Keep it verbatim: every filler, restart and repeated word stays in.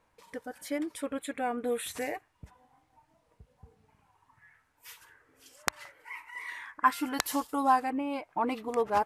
দেখতে পাচ্ছেন ছোট ছোট আম ধরছে। আসলে ছোট বাগানে অনেকগুলো গাছ